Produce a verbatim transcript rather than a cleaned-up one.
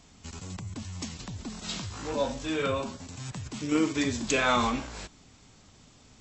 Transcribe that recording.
What I'll do, move these down.